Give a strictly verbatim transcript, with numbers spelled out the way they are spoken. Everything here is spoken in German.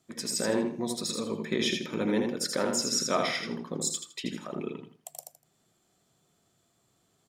zu sein, muss das Europäische Parlament als Ganzes rasch und konstruktiv handeln.